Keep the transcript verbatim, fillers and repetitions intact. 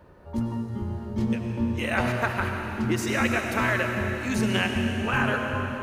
Yeah, you see, I got tired of using that ladder.